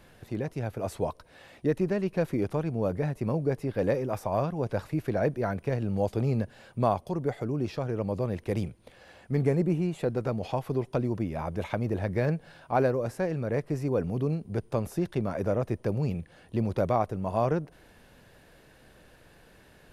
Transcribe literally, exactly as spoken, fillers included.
تمثيلاتها في الأسواق. يأتي ذلك في إطار مواجهة موجة غلاء الأسعار وتخفيف العبء عن كاهل المواطنين مع قرب حلول شهر رمضان الكريم. من جانبه شدد محافظ القليوبية عبد الحميد الهجان على رؤساء المراكز والمدن بالتنسيق مع إدارات التموين لمتابعة المعارض